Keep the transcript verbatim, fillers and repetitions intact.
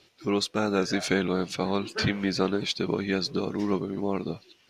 درست بعد از این فعل و انفعال تیم میزان اشتباهی از دارو را به بیمار داد.